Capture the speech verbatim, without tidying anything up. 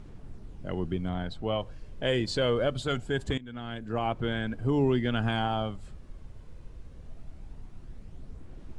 That would be nice. Well, hey, so episode fifteen tonight, drop in. Who are we going to have?